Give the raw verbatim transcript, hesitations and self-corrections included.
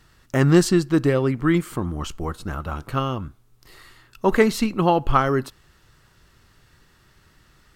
And this is the Daily Brief from more sports now dot com. Okay, Seton Hall Pirates.